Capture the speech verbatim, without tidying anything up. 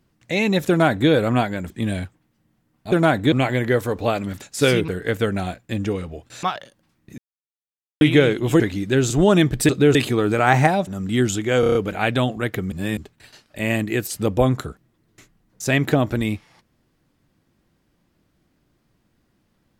And if they're not good, I'm not going to, you know, if they're not good, I'm not going to go for a platinum. If, so if they're, if they're not enjoyable. My, we go before tricky. There's one in particular that I have them years ago, but I don't recommend it. And it's the Bunker. Same company.